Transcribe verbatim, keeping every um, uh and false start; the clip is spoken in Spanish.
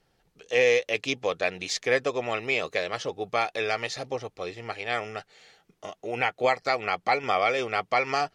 eh, equipo tan discreto como el mío, que además ocupa en la mesa, pues os podéis imaginar una, una cuarta, una palma, ¿vale? Una palma